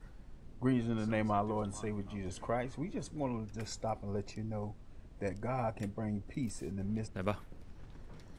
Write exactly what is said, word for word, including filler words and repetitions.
Greetings in the name of our Lord and Savior Jesus Christ. We just want to just stop and let you know that God can bring peace in the midst. Này ba,